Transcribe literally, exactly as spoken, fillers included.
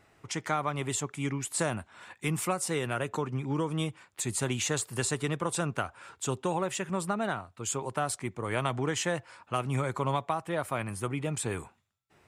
Očekávaně vysoký růst cen. Inflace je na rekordní úrovni tři celá šest procenta. Co tohle všechno znamená? To jsou otázky pro Jana Bureše, hlavního ekonoma Patria Finance. Dobrý den přeju.